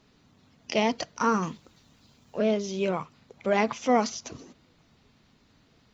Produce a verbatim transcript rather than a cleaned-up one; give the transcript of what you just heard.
Get on with your breakfast.